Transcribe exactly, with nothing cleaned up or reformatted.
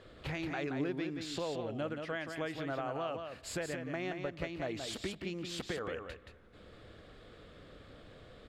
became a living soul. Another translation that I love said, and man became a speaking spirit.